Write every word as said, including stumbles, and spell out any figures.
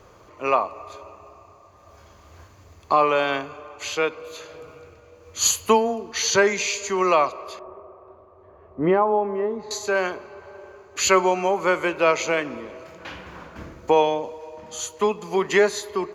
lat. Ale przed stu sześciu lat miało miejsce przełomowe wydarzenie. Po stu dwudziestu